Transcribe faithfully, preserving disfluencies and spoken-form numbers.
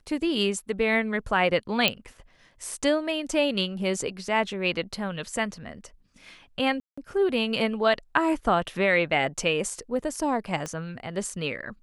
To these the Baron replied at length, still maintaining his exaggerated tone of sentiment, and concluding in what I thought very bad taste with a sarcasm and a sneer.